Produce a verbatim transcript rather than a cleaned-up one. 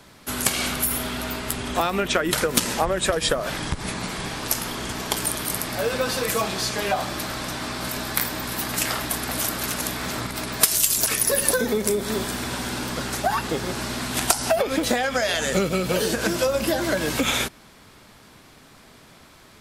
Right, I'm gonna try, you film. I'm gonna try a shot. I think I'll show you guys just straight up. Throw the camera at it. Throw the camera at it.